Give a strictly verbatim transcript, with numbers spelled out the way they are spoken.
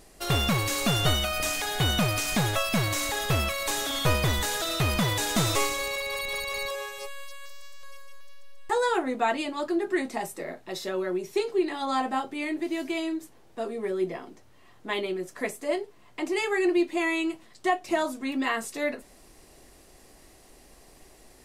Hello everybody and welcome to Brew Tester, a show where we think we know a lot about beer and video games, but we really don't. My name is Kristen, and today we're going to be pairing DuckTales Remastered